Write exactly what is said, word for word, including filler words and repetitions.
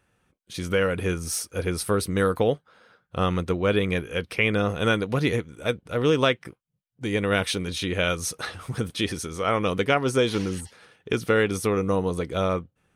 she's there at his at his first miracle, um, at the wedding at, at Cana. And then what do you, I, I really like the interaction that she has with Jesus. I don't know. The conversation is is very just sort of normal. It's like, uh,